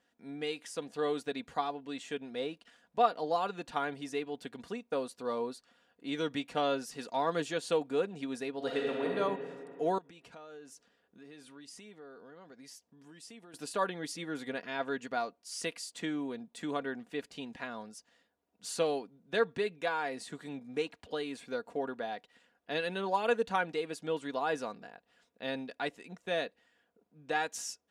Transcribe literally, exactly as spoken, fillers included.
make some throws that he probably shouldn't make, but a lot of the time he's able to complete those throws either because his arm is just so good and he was able to hit the window, or because his receiver, remember, these receivers, the starting receivers are going to average about six foot two and two hundred fifteen pounds. So they're big guys who can make plays for their quarterback. And, and a lot of the time Davis Mills relies on that. And I think that that's